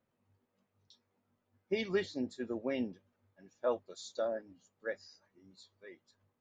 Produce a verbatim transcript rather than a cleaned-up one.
He listened to the wind and felt the stone's breath at his feet.